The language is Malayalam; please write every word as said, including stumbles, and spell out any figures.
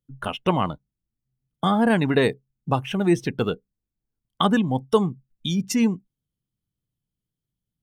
കഷ്ടമാണ്. ആരാണിവിടെ ഭക്ഷണ വേസ്റ്റ് ഇട്ടത്? അതിൽ മൊത്തം ഈച്ചയും